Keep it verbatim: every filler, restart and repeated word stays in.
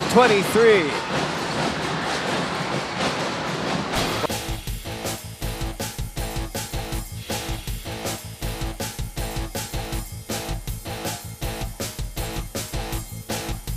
twenty-three.